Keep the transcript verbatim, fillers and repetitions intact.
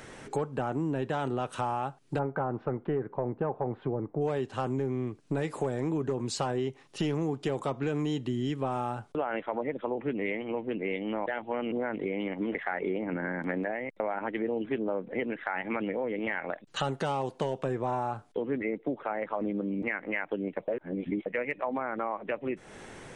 กดดันในด้านราคาดังการสังเกตของเจ้าของสวนกล้วยท่านหนึ่งในแขวงอุดมไซที่ฮู้เกี่ยวกับเรื่องนี้ดีว่าร้านเขาบ่เฮ็ดเขาลงทุนเองลงทุนเองเนาะจ้างคนงานเองมันขายเองนะแม่นได้แต่ว่าเฮาจะไปลงทุนเราเฮ็ดมันขายให้มันโอ้ยยากแหละท่านกล่าวต่อไปว่าลงทุนเองผู้ขายเขานี่มันยากๆตัวนี้ก็ไปอันนี้ดีเจ้าเฮ็ดเอามาเนาะเจ้าผลิต